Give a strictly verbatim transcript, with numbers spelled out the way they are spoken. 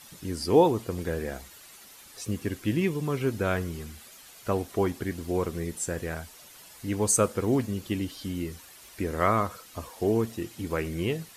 и золотом горя, с нетерпеливым ожиданием толпой придворные царя, его сотрудники лихие, в пирах, охоте и войне